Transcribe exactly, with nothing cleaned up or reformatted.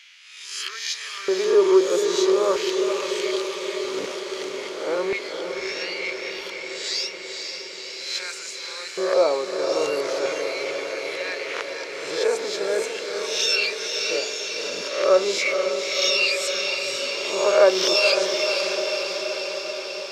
Видео будет посвящено да, вот которые сейчас начинается они пока не